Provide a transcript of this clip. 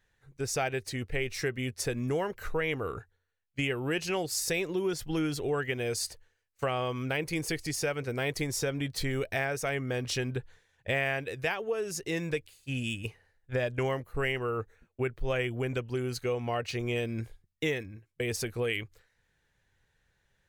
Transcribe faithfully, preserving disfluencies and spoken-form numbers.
decided to pay tribute to Norm Kramer, the original Saint Louis Blues organist from nineteen sixty-seven to nineteen seventy-two, as I mentioned. And that was in the key that Norm Kramer would play When the Blues Go Marching In, in basically.